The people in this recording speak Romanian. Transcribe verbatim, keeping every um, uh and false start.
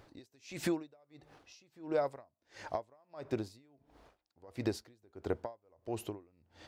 Este și fiul lui David și fiul lui Avram. Avram mai târziu va fi descris de către Pavel, apostolul, în